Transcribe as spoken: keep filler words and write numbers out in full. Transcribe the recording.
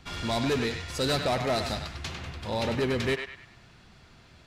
मामले में सजा काट रहा था और अभी अभी अपडेट